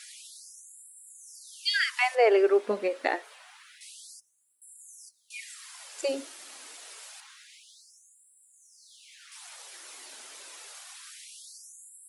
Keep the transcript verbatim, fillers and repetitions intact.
Depende del grupo que estás. Sí.